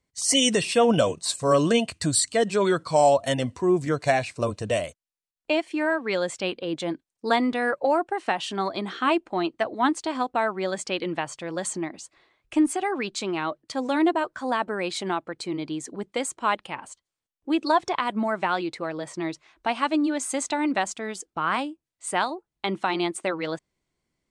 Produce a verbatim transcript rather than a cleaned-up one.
See the show notes for a link to schedule your call and improve your cash flow today. If you're a real estate agent, lender, or professional in High Point that wants to help our real estate investor listeners, consider reaching out to learn about collaboration opportunities with this podcast. We'd love to add more value to our listeners by having you assist our investors buy, sell, and finance their real estate.